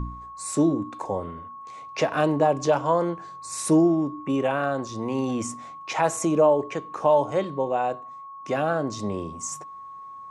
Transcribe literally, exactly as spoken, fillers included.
سود کن که اندر جهان سود بی رنج نیست. کسی را که کاهل بود گنج نیست.